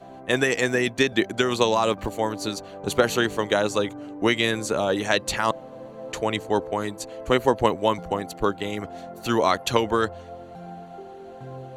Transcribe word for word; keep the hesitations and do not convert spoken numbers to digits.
And they and they did. Do, there was a lot of performances, especially from guys like Wiggins. Uh, you had Talent, twenty-four points, twenty-four point one points per game through October.